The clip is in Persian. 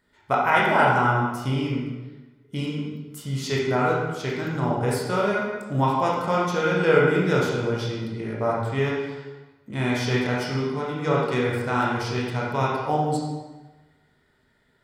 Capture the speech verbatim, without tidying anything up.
و اگر هم تیم این تی شکل رو شکل ناقص داره، اون وقت باید کالچر لرنینگ داشته باشیم دیگه و توی شرکت شروع کنیم یاد گرفتن، یا شرکت باید آموز